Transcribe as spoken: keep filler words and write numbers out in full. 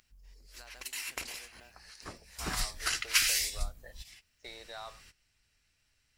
ज़्यादा भी नहीं करना। हाँ बिल्कुल सही बात है। फिर आप